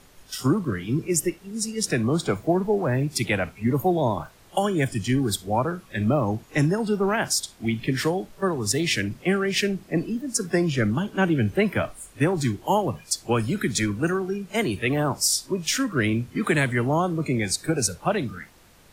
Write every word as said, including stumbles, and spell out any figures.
TruGreen is the easiest and most affordable way to get a beautiful lawn. All you have to do is water and mow, and they'll do the rest. Weed control, fertilization, aeration, and even some things you might not even think of. They'll do all of it, while you could do literally anything else. With TruGreen, you can have your lawn looking as good as a putting green.